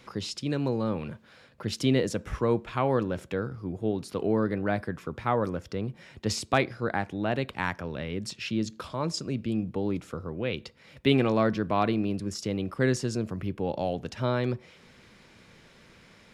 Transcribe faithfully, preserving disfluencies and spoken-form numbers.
Christina Malone. Christina is a pro powerlifter who holds the Oregon record for powerlifting. Despite her athletic accolades, she is constantly being bullied for her weight. Being in a larger body means withstanding criticism from people all the time.